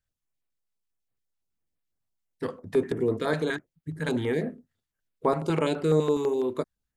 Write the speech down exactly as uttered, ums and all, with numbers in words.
No, te, te preguntaba que la vez que fuiste a la nieve, ¿cuánto rato,